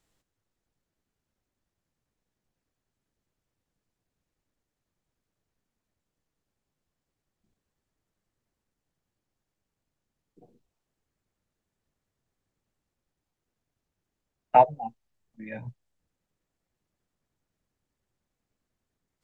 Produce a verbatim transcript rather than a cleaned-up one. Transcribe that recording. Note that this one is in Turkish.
Tamam ya.